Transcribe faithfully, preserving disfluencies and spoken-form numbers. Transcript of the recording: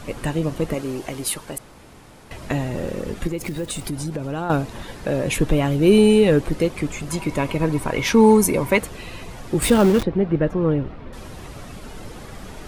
t'arrives en fait à les, à les surpasser. Euh, peut-être que toi tu te dis bah voilà euh, je peux pas y arriver, euh, peut-être que tu te dis que t'es incapable de faire les choses, et en fait au fur et à mesure tu vas te mettre des bâtons dans les roues.